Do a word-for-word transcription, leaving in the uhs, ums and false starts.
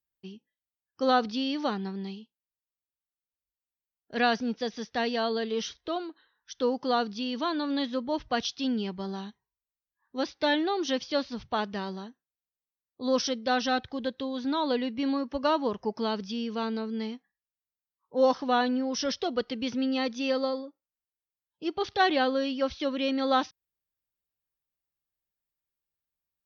Клавдией Ивановной. Разница состояла лишь в том, что у Клавдии Ивановны зубов почти не было. В остальном же все совпадало. Лошадь даже откуда-то узнала любимую поговорку Клавдии Ивановны: «Ох, Ванюша, что бы ты без меня делал?» и повторяла ее все время ласково.